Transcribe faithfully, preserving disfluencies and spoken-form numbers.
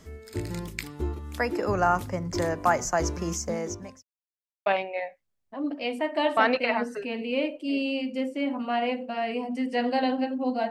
Break it all up into bite-sized pieces. Mix. पाएंगे हम ऐसा कर पानी सकते के हैं हाथ से उसके लिए कि जैसे हमारे ब- यहाँ जो जंगल अंगल होगा